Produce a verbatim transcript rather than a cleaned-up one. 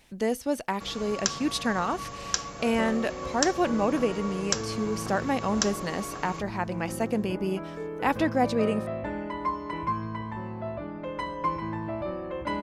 This was actually a huge turnoff, and part of what motivated me to start my own business after having my second baby, after graduating